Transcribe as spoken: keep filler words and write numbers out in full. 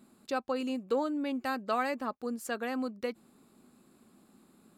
च्या पयलीं दोन मिनटां दोळे धांपून सगळे मुद्दे